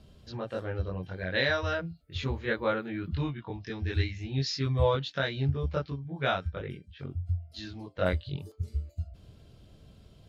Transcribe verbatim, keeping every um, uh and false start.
Uma Taverna da Não Tagarela. Deixa eu ver agora no YouTube, como tem um delayzinho, se o meu áudio tá indo ou tá tudo bugado. Pera aí, deixa eu desmutar aqui.